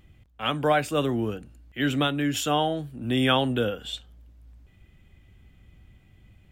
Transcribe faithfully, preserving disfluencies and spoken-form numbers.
I'm Bryce Leatherwood. Here's my new song, Neon Dust.